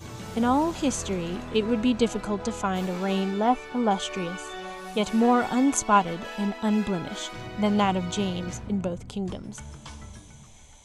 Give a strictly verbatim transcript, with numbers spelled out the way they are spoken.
In all history, it would be difficult to find a reign less illustrious, yet more unspotted and unblemished than that of James in both kingdoms.